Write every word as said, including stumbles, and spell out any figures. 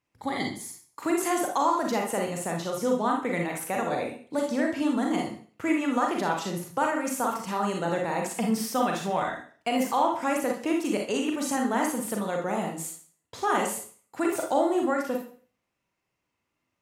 Quince. Quince has all the jet-setting essentials you'll want for your next getaway, like European linen, premium luggage options, buttery soft Italian leather bags, and so much more. And is all priced at fifty to eighty percent less than similar brands. Plus, Quince only works with...